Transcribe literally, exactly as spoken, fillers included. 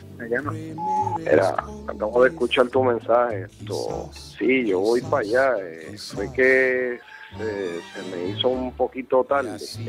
Era, acabo de escuchar tu mensaje. Esto, sí, yo voy para allá. Eh, fue que se, se me hizo un poquito tarde.